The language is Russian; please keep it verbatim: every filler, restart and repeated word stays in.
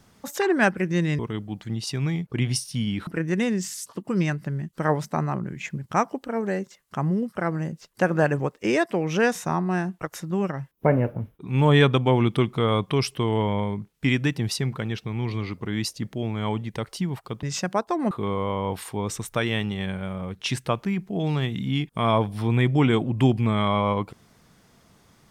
с целями определения, которые будут внесены, привести их. Определились с документами правоустанавливающими, как управлять, кому управлять и так далее. Вот. И это уже самая процедура. Понятно. Но я добавлю только то, что перед этим всем, конечно, нужно же провести полный аудит активов, которые а потом в состоянии чистоты полной и в наиболее удобно